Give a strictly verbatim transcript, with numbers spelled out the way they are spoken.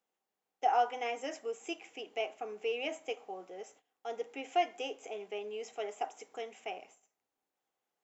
The organisers will seek feedback from various stakeholders on the preferred dates and venues for the subsequent fairs.